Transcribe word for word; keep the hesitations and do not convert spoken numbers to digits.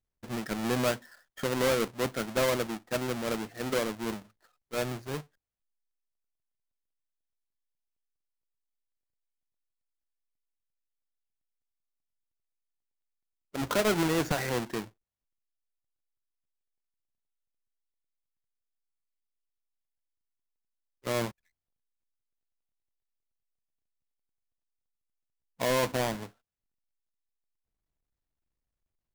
مكلمة شغل هو يربطك ده، ولا بيتكلم ولا بيحل ولا بيربط، فاهم ازاي؟ مكرر من ايه صحيح انت؟ اه اه فاهم.